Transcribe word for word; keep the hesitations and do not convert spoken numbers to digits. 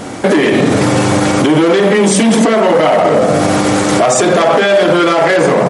De donner une suite favorable à cet appel de la raison.